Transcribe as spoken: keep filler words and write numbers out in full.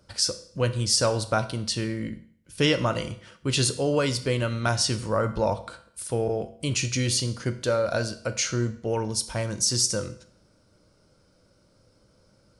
when he sells back into fiat money, which has always been a massive roadblock for introducing crypto as a true borderless payment system.